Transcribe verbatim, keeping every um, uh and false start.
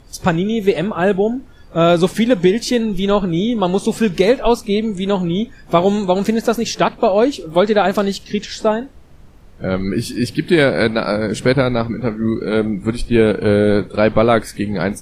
das Panini W M-Album, äh, so viele Bildchen wie noch nie, man muss so viel Geld ausgeben wie noch nie. Warum, warum findet das nicht statt bei euch? Wollt ihr da einfach nicht kritisch sein? Ähm, ich ich gebe dir äh, na, später nach dem Interview, ähm, würde ich dir äh, drei Ballacks gegen eins